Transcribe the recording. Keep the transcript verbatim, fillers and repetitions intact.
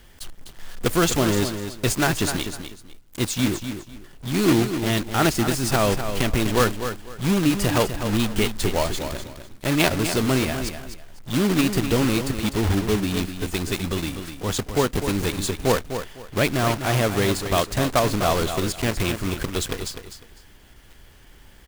The first one is, it's not just me. It's you. You, and honestly, this is how campaigns work. You need to help me get to Washington. And yeah, this is a money ask. You need to donate to people who believe the things that you believe, or support the things that you support. Right now, I have raised about ten thousand dollars for this campaign from the crypto space.